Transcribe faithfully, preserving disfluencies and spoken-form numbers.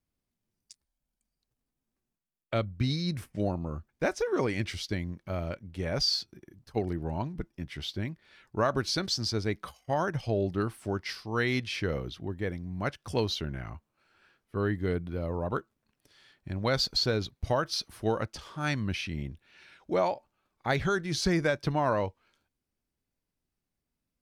A bead former. That's a really interesting uh, guess. Totally wrong, but interesting. Robert Simpson says a card holder for trade shows. We're getting much closer now. Very good, uh, Robert. And Wes says parts for a time machine. Well, I heard you say that tomorrow.